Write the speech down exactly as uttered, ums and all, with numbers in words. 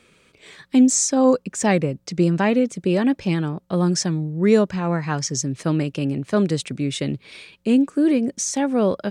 I'm so excited to be invited to be on a panel along some real powerhouses in filmmaking and film distribution, including several of